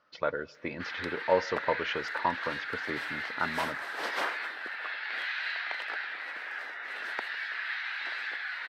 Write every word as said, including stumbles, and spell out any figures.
newsletters. The Institute also publishes conference proceedings and monograph